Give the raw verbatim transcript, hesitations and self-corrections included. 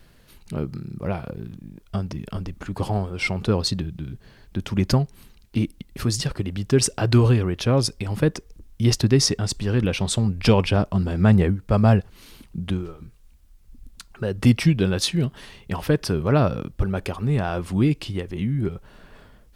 euh, voilà, un des, un des plus grands chanteurs aussi de, de, de tous les temps. Et il faut se dire que les Beatles adoraient Richards, et en fait, Yesterday s'est inspiré de la chanson Georgia on My Mind. Il y a eu pas mal de, bah, d'études là-dessus, hein. Et en fait, euh, voilà, Paul McCartney a avoué qu'il y avait eu... Euh,